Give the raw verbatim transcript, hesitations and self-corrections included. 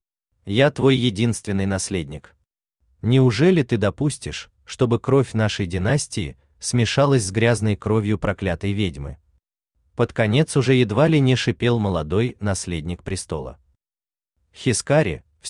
Я твой единственный наследник. Неужели ты допустишь, чтобы кровь нашей династии смешалась с грязной кровью проклятой ведьмы?» Под конец уже едва ли не шипел молодой наследник престола. Хискари,